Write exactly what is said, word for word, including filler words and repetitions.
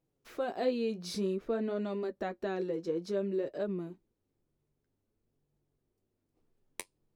fe eye dzĩ ƒe nɔnɔmetata le dzedzem le eme.